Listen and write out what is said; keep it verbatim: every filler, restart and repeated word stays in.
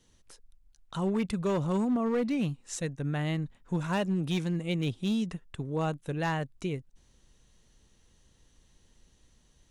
"Are we to go home already?" said the man, who hadn't given any heed to what the lad did.